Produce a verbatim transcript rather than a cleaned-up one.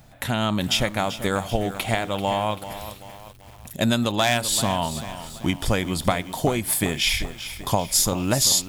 Come and check out their whole catalog. And then the last song we played was by Koi Fish called Celestial.